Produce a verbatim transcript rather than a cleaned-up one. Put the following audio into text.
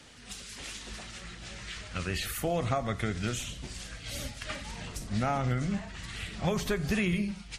Dat is voor Habakuk dus. Nahum. Hoofdstuk drie.